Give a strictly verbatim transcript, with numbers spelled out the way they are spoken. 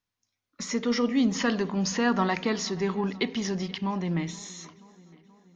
C'est aujourd'hui une salle de concert dans laquelle se déroulent épisodiquement des messes.